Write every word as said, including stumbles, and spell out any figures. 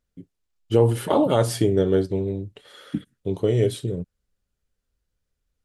Já ouvi falar, assim, né? Mas não, não conheço, não.